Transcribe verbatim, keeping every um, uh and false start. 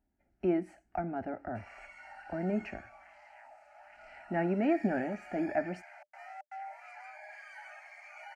is our Mother Earth, or nature. Now you may have noticed that you ever